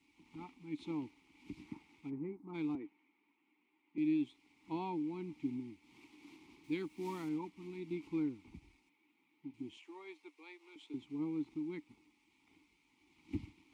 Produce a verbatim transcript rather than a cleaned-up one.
not myself. I hate my life. It is all one to me. Therefore I openly declare, who destroys the blameless as well as the wicked,